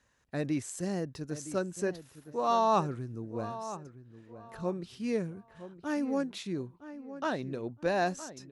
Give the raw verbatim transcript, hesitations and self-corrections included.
And he said to the sunset far in the west, "Come here, I want you, I know best."